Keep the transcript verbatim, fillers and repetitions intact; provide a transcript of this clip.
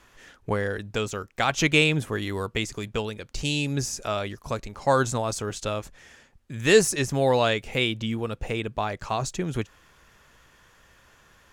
where those are gacha games where you are basically building up teams, uh, you're collecting cards and all that sort of stuff. This is more like, hey, do you want to pay to buy costumes? Which